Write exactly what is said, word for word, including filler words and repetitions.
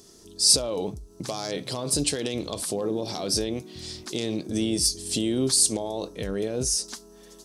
So, by concentrating affordable housing in these few small areas,